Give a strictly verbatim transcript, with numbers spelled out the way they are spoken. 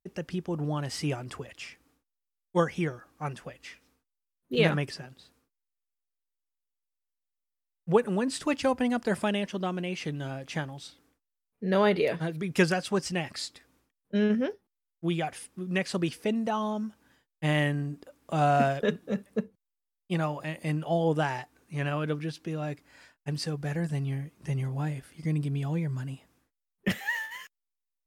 that people would want to see on Twitch or hear on Twitch. Yeah, that makes sense. When, when's Twitch opening up their financial domination uh, channels? No idea. Uh, because that's what's next. Mm-hmm. We got next will be Findom and uh, you know, and, and all that. You know, it'll just be like, I'm so better than your than your wife. You're gonna give me all your money.